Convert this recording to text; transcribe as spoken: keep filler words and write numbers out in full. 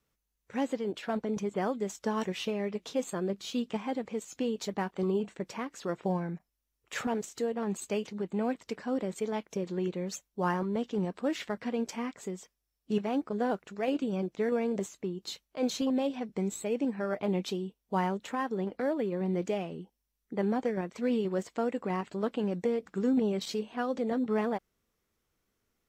President Trump and his eldest daughter shared a kiss on the cheek ahead of his speech about the need for tax reform. Trump stood on stage with North Dakota's elected leaders while making a push for cutting taxes. Ivanka looked radiant during the speech, and she may have been saving her energy while traveling earlier in the day. The mother of three was photographed looking a bit gloomy as she held an umbrella.